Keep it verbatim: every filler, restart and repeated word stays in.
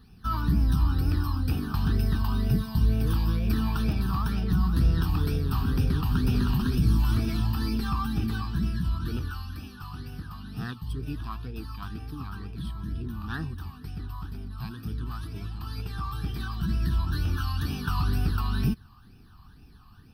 যদি তাদের এই গাড়িটি আমাদের সঙ্গে না হতো তাহলে হয়তো আসতে হতো।